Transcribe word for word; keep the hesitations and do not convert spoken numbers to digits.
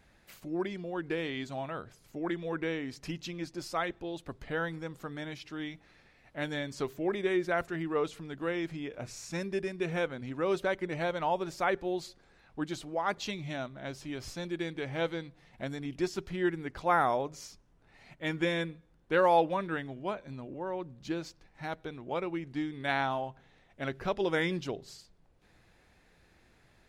forty more days on earth, forty more days teaching his disciples, preparing them for ministry. And then, so forty days after he rose from the grave, he ascended into heaven. He rose back into heaven. All the disciples were just watching him as he ascended into heaven, and then he disappeared in the clouds. And then they're all wondering, what in the world just happened? What do we do now? And a couple of angels